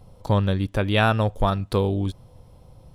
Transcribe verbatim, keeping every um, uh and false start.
con l'italiano quanto uso